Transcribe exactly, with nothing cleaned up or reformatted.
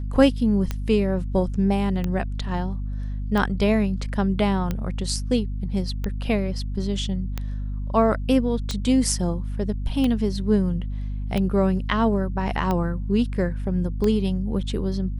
quaking with fear of both man and reptile, not daring to come down or to sleep in his precarious position, or able to do so for the pain of his wound, and growing hour by hour weaker from the bleeding which it was impossible